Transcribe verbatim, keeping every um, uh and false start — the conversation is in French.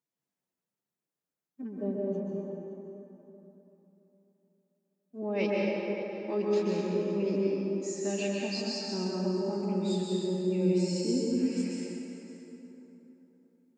Ouais, OK, oui, ça, je pense que c'est important de le souligner aussi.